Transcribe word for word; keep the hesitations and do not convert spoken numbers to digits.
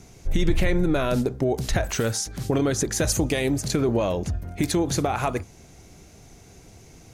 He became the man that brought Tetris, one of the most successful games, to the world. He talks about how the